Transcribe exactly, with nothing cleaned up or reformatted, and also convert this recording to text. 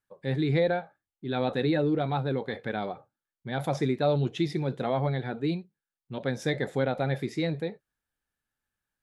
Es ligera y la batería dura más de lo que esperaba. Me ha facilitado muchísimo el trabajo en el jardín. No pensé que fuera tan eficiente.